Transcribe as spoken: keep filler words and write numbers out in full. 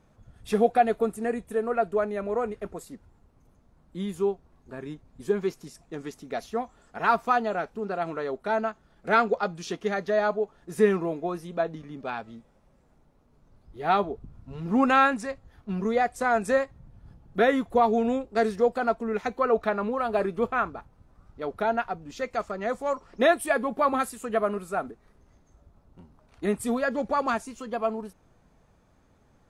Shehoka ne contineri treno la douane ya Moroni impossible. Izo ngari izo investigation rafanya ratunda rahunda ya ukana rango Abdu Sheke haja yabo zenrongozi badili mbabi yabo mrunanze mru yatsanze bei kwa hunu ngari jokana kulul haki wala ukana mura ngari johamba ya ukana Abdu Sheke afanya effort nensu ya jokwa muhasiso jabanuri zambe yenti huya jokwa muhasiso jabanuri